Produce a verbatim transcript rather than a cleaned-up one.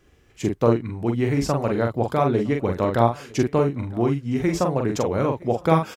絕對唔會以犧牲我哋嘅國家利益為代價，絕對唔會以犧牲我哋作為一個國家